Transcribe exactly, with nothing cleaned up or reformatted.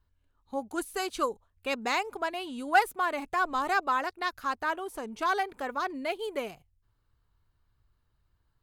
હું ગુસ્સે છું કે બેંક મને યુ.એસ.માં રહેતા મારા બાળકના ખાતાનું સંચાલન કરવા નહીં દે.